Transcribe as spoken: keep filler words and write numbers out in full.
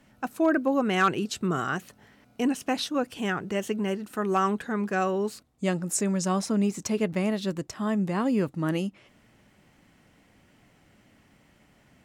affordable amount each month in a special account designated for long-term goals. Young consumers also need to take advantage of the time value of money